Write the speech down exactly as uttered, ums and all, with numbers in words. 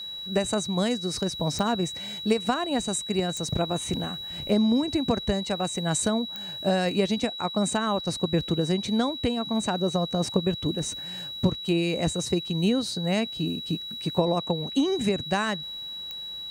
dessas mães, dos responsáveis, levarem essas crianças para vacinar. É muito importante a vacinação uh, e a gente alcançar altas coberturas. A gente não tem alcançado as altas coberturas, porque essas fake news, né, que, que, que colocam inverdade,